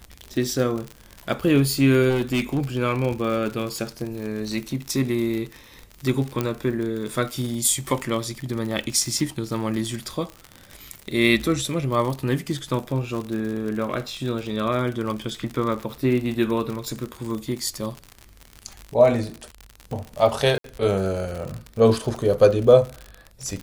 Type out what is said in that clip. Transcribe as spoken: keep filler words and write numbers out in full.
C'est ça, ouais. Après, il y a aussi euh, des groupes, généralement, bah, dans certaines euh, équipes, tu sais, les... des groupes qu'on appelle, euh, enfin, qui supportent leurs équipes de manière excessive, notamment les ultras. Et toi, justement, j'aimerais avoir ton avis. Qu'est-ce que tu en penses, genre, de leur attitude en général, de l'ambiance qu'ils peuvent apporter, des débordements que ça peut provoquer, et cetera. Ouais, les... bon, après, euh, là où je trouve qu'il n'y a pas débat, c'est